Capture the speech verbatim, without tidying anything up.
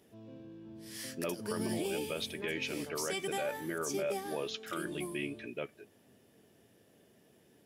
No criminal investigation directed at Miramed was currently being conducted.